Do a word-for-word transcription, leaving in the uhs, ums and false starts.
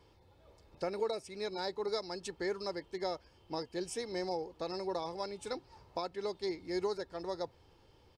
తను కూడా సీనియర్ నాయకుడిగా మంచి పేరున్న వ్యక్తిగా మాకు తెలిసి మేము తనను కూడా ఆహ్వానించడం, పార్టీలోకి ఈ రోజు కండువగా